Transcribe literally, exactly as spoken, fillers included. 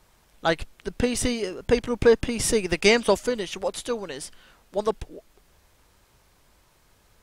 Like the P C people who play P C, the games are finished. What it's doing is one of the